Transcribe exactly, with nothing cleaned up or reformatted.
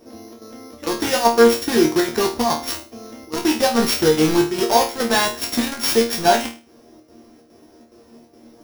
For V R two Graco pumps, we'll be demonstrating with the UltraMax two six ninety